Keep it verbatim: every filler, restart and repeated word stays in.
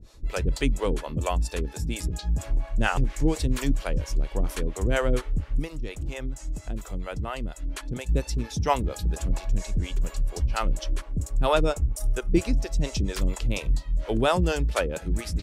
played a big role on the last day of the season. Now, they've brought in new players like Rafael Guerrero, Min Jae Kim, and Konrad Laimer to make their team stronger for the twenty twenty-three twenty-four challenge. However, the biggest attention is on Kane, a well-known player who recently